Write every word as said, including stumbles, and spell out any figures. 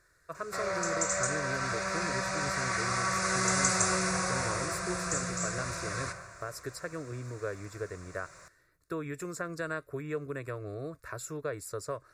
함성등으로 감염 위험 높은 오십인승 노인을 지키는 행사, 공원, 스포츠 경기 관람 시에는 마스크 착용 의무가 유지가 됩니다. 또 유증상자나 고위험군의 경우 다수가 있어서